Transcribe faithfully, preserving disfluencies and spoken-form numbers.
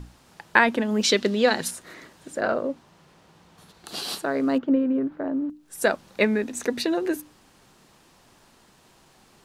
I can only ship in the U S. So, sorry my Canadian friends. So, in the description of this